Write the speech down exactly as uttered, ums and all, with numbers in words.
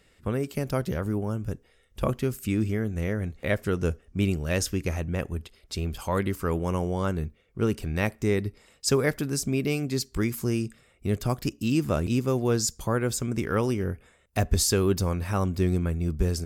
Well, you can't talk to everyone, but talk to a few here and there. And after the meeting last week, I had met with James Hardy for a one-on-one and really connected. So after this meeting, just briefly, you know, talk to Eva. Eva was part of some of the earlier episodes on how I'm doing in my new business.